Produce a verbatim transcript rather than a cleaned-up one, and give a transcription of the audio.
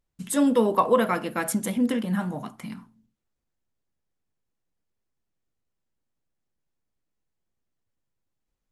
집중도가 오래 가기가 진짜 힘들긴 한 것 같아요.